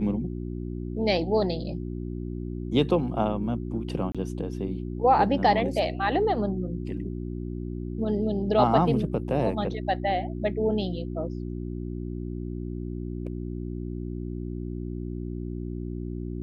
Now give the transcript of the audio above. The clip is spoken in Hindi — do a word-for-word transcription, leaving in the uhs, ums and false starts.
मुर्मू? नहीं वो नहीं है। ये तो आ, मैं पूछ रहा हूँ जस्ट ऐसे ही वो अभी जनरल करंट नॉलेज है, मालूम है मुनमुन के लिए। मुनमुन हाँ हाँ द्रौपदी मुझे पता मुर्मू, है कर मुझे पता है बट वो नहीं है फर्स्ट।